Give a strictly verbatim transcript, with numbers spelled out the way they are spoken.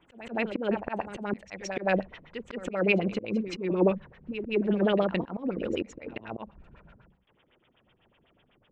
my people have extra just for managing to be in the middle of an album release right now.